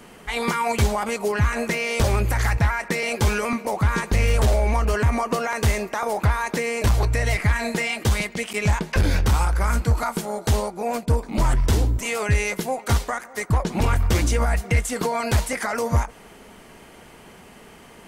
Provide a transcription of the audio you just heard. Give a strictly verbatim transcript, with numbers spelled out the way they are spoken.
Ay mau you a bigulante, un tacatate, culum pocate, o modula modulante en tabocate, utelejante, cuepiquila, acantu cafuco, guntu, muatu, teore, fuca práctico, muatu, chiva de chigo, nati caluva.